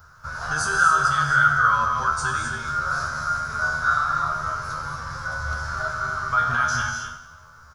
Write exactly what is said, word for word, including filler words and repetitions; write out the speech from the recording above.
This is Alexandra after all, Port City. By connection.